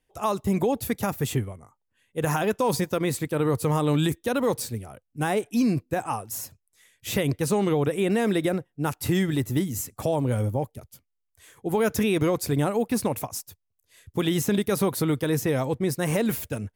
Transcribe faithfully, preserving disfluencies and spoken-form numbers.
allting gott för kaffetjuvarna? Är det här ett avsnitt av misslyckade brott som handlar om lyckade brottslingar? Nej, inte alls. Schenkers område är nämligen naturligtvis kameraövervakat. Och våra tre brottslingar åker snart fast. Polisen lyckas också lokalisera åtminstone hälften